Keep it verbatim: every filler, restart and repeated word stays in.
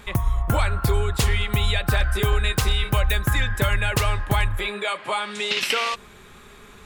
One, two, three, me a chat unity, but them still turn around, point finger upon me, so